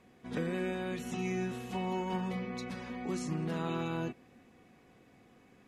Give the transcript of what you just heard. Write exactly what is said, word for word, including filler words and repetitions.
Earth you formed was not